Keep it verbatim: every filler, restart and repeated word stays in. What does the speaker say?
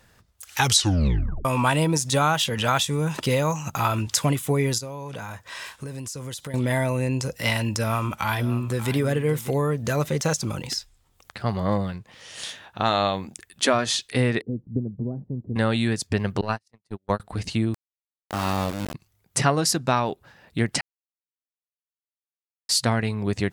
Absolutely. So my name is Josh, or Joshua Gale. I'm twenty-four years old. I live in Silver Spring, Maryland, and um, I'm the video editor for Delafé Testimonies. Come on. Um, Josh, it, it's been a blessing to know you. It's been a blessing to work with you. Um, tell us about your t- starting with your